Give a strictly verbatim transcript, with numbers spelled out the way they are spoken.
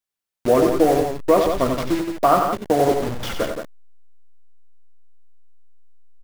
volleyball, cross country, basketball and track.